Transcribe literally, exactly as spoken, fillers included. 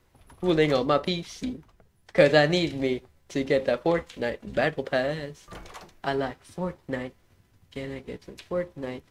Pulling on my P C, cause I need me to get that Fortnite Battle Pass. I like Fortnite. Can I get some Fortnite?